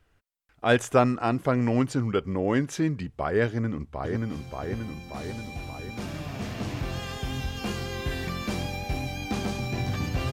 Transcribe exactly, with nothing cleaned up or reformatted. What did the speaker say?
Als dann Anfang neunzehnhundertneunzehn die Bayerinnen und Bayerinnen und Bayerinnen und Bayerinnen und Bayern